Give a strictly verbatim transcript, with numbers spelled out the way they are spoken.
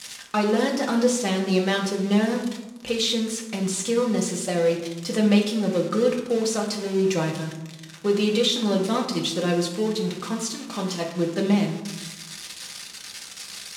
I learned to understand the amount of nerve, patience, and skill necessary to the making of a good horse artillery driver, with the additional advantage that I was brought into constant contact with the men.